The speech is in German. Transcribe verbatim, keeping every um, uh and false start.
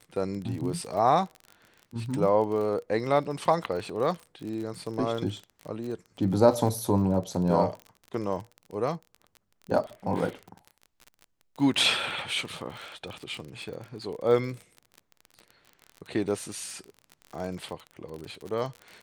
dann die mhm. U S A, ich mhm. glaube England und Frankreich, oder? Die ganz normalen Richtig. Alliierten. Die Besatzungszonen gab es dann ja, ja auch. Genau, oder? Ja, alright. Gut, ich dachte schon nicht, ja. So, ähm, okay, das ist einfach, glaube ich, oder?